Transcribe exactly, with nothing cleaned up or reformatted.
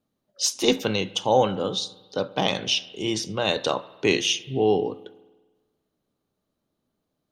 Stephanie told us the bench is made of beech wood.